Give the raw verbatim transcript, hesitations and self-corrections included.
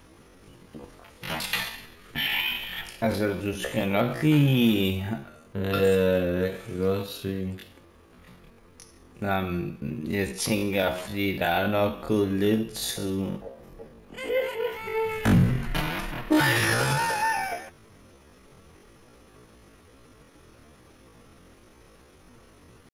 A serduszkę nogi, rosy, jeg tænker, fordi der er nok gået lidt tid.